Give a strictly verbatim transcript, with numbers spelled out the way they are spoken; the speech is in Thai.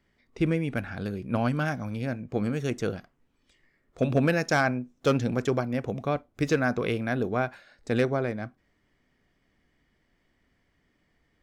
ที่ไม่มีปัญหาเลยน้อยมากอย่างนี้กันผมยังไม่เคยเจอผมผมเป็นอาจารย์จนถึงปัจจุบันนี้ผมก็พิจารณาตัวเองนะหรือว่าจะเรียกว่าอะไรนะ